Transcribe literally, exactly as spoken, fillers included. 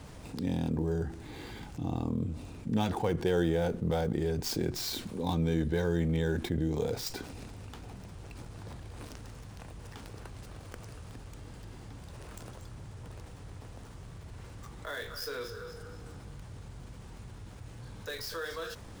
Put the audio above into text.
and we're um, not quite there yet, but it's it's on the very near to-do list. All right, so thanks very much.